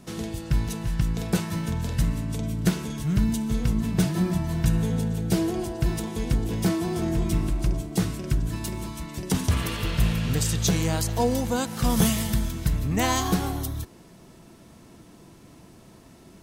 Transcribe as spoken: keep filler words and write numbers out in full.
Mister J has overcome it now.